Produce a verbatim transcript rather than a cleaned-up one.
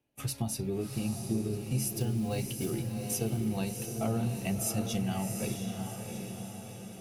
Responsibility included eastern Lake Erie, southern Lake Huron, and Saginaw Bay.